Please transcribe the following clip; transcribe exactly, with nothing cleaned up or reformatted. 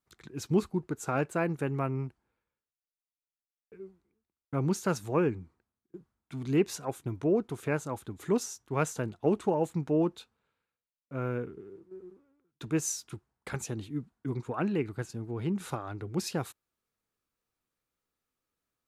es muss gut bezahlt sein, wenn man, man muss das wollen. Du lebst auf einem Boot, du fährst auf einem Fluss, du hast dein Auto auf dem Boot, äh, du bist, du kannst ja nicht irgendwo anlegen, du kannst irgendwo hinfahren, du musst ja